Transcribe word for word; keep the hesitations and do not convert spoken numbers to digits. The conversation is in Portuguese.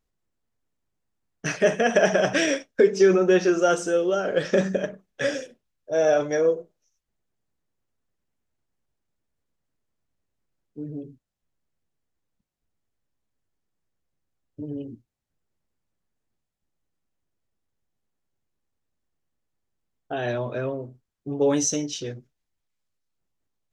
O tio não deixa usar celular. É, o meu. Uhum, uhum. Ah, é, um, é um, um bom incentivo.